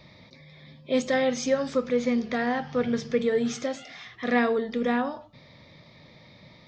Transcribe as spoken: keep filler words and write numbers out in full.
Esta versión fue presentada por los periodistas Raúl Durão